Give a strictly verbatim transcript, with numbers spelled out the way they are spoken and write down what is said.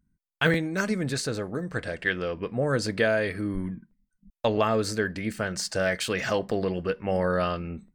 I mean, not even just as a rim protector, though, but more as a guy who allows their defense to actually help a little bit more on